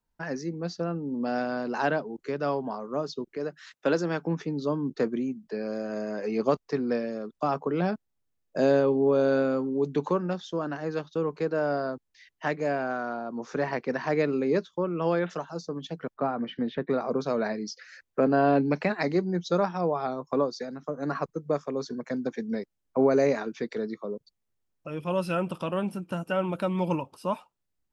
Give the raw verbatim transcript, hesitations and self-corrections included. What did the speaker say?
عايزين مثلًا ما العرق وكده ومع الرقص وكده، فلازم هيكون في نظام تبريد آآ يغطي ال القاعة كلّها. آآ و والديكور نفسه أنا عايز أختاره كده حاجة مفرحة كده، حاجة اللي يدخل هو يفرح أصلًا من شكل القاعة مش من شكل العروسة أو العريس. فأنا المكان عاجبني بصراحة وع خلاص يعني ف أنا حطيت بقى خلاص المكان ده في دماغي، هو لايق على الفكرة دي خلاص. طيب خلاص، يعني انت قررت انت هتعمل مكان مغلق، صح؟